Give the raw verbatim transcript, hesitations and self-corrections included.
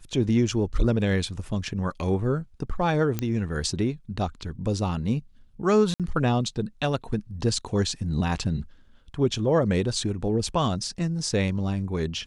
After the usual preliminaries of the function were over, the prior of the university, Doctor Bazzani, rose and pronounced an eloquent discourse in Latin, to which Laura made a suitable response in the same language.